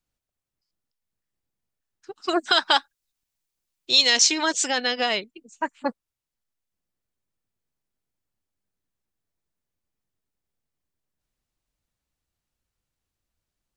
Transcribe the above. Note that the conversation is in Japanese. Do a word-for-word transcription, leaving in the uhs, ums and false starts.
いいな、週末が長い。